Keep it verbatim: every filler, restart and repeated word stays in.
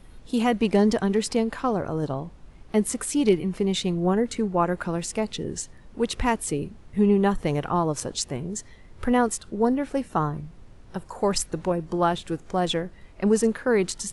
He had begun to understand color a little, and succeeded in finishing one or two watercolor sketches, which Patsy, who knew nothing at all of such things, pronounced wonderfully fine. Of course the boy blushed with pleasure, and was encouraged to